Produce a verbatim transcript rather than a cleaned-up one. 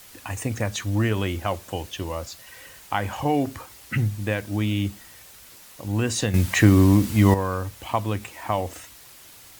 I think that's really helpful to us. I hope that we listen to your public health